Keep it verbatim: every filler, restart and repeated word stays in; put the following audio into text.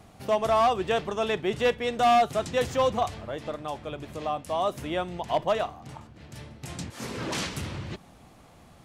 ಸಮರ ವಿಜಯಪುರದಲ್ಲಿ ಬಿಜೆಪಿಯಿಂದ ಸತ್ಯಶೋಧ ರೈತರನ್ನ ಒಕ್ಕಲೆಬ್ಬಿಸಲ್ಲ ಅಂತ ಸಿಎಂ ಅಭಯ.